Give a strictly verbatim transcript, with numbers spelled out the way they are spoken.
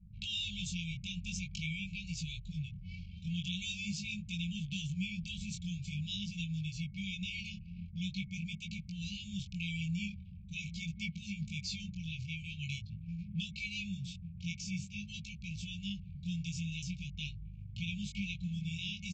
Todos los habitantes se que vengan y se vacunen. Como ya lo dicen, tenemos dos mil dosis confirmadas en el municipio de Neira, lo que permite que podamos prevenir cualquier tipo de infección por la fiebre amarilla. No queremos que exista otra persona con desenlace fatal. Queremos que la comunidad